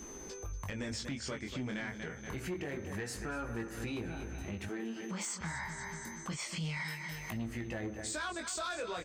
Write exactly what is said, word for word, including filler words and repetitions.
and then speaks like a human actor. If you type whisper with fear, it will whisper with fear. And if you type sound excited like